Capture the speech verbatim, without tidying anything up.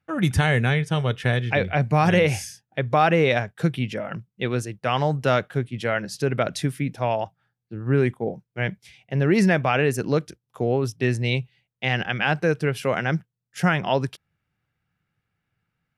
already tired. Now you're talking about tragedy. I, I bought nice. a I bought a, a cookie jar. It was a Donald Duck cookie jar, and it stood about two feet tall. It was really cool, right? And the reason I bought it is it looked cool. It was Disney, and I'm at the thrift store, and I'm trying all the